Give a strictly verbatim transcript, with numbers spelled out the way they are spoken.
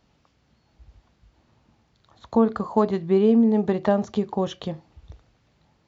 сколько ходят беременными британские кошки